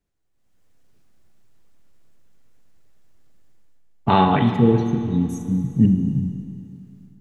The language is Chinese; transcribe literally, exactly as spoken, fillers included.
啊，一个摄影师，嗯。